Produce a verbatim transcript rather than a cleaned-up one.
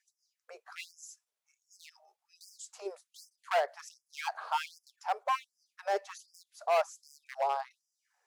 because you know, teams practice at high tempo, and that just keeps us in line.